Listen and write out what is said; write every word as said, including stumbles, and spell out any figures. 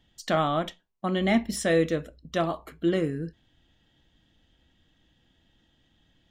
starred on an episode of Dark Blue.